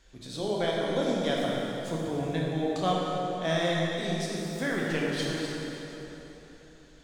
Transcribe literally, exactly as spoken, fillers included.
which is all about the Leongatha Football Netball Club, and he's very generous